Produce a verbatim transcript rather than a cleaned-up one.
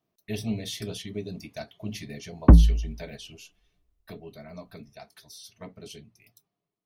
És només si la seva identitat coincideix amb els seus interessos que votaran el candidat que els representi.